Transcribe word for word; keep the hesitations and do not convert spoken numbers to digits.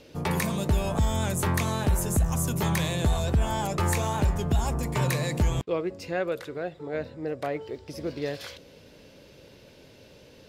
तो अभी छः बज चुका है, मगर मेरा बाइक किसी को दिया है।